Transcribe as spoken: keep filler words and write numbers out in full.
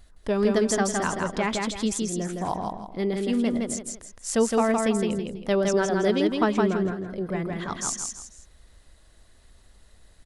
throwing themselves out were dashed to pieces in their fall, and in a few minutes, so far as they knew, there was not a living Quadrumana in Granite House.